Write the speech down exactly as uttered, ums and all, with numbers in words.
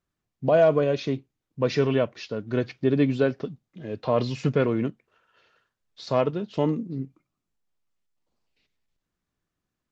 Baya baya şey başarılı yapmışlar. Grafikleri de güzel, ta- e, tarzı süper oyunun. Sardı. Son